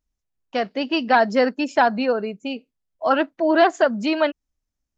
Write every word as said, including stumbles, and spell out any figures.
कहते कि गाजर की शादी हो रही थी और पूरा सब्जी मन